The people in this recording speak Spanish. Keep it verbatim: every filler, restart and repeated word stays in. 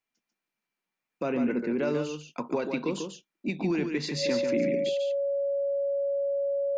Para invertebrados acuáticos y cubre peces y anfibios.